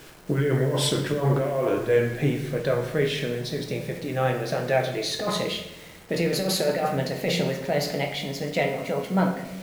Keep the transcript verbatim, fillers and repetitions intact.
William Ross of Dromgola, the M P for Dumfriesshire in sixteen fifty-nine, was undoubtedly Scottish, but he was also a government official with close connections with General George Monk,